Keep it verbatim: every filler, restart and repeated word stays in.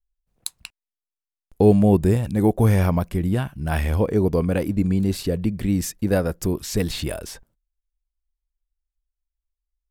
Ũmũthĩ nĩ gũkũheha makĩria na heho ĩgũthomera ithimi-inĩ cia degrees ithathatũ Celsius.